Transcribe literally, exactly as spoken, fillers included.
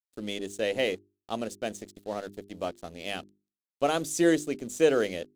for me to say, hey, I'm going to spend six thousand four hundred fifty bucks on the amp. But I'm seriously considering it